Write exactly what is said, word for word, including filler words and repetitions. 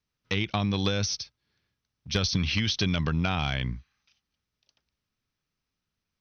eight on the list. Justin Houston, number nine.